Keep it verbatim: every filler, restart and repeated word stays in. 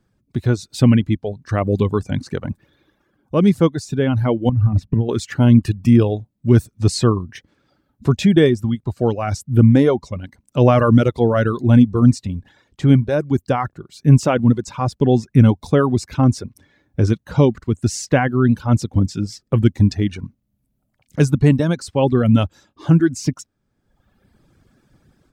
because so many people traveled over Thanksgiving. Let me focus today on how one hospital is trying to deal with the surge. For two days the week before last, the Mayo Clinic allowed our medical writer Lenny Bernstein to embed with doctors inside one of its hospitals in Eau Claire, Wisconsin, as it coped with the staggering consequences of the contagion. As the pandemic swelled around the one hundred six